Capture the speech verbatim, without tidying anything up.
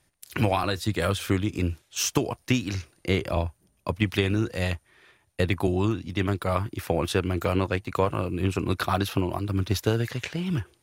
moral og etik er jo selvfølgelig en stor del af at, at blive blændet af, af det gode i det, man gør, i forhold til, at man gør noget rigtig godt, og eventuelt noget gratis for nogle andre, men det er stadigvæk reklame.